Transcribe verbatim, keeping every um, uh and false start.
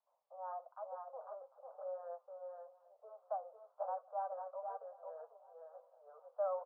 And I just can't wait to share the insights that I've gathered over the years with you. So